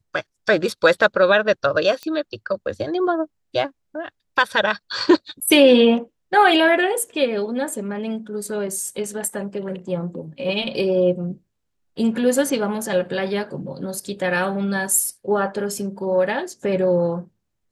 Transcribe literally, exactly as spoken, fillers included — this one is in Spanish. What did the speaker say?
Pues estoy dispuesta a probar de todo. Ya si me pico, pues ya ni modo, ya ah, pasará. Sí, no, y la verdad es que una semana incluso es, es bastante buen tiempo, ¿eh? Eh, incluso si vamos a la playa, como nos quitará unas cuatro o cinco horas, pero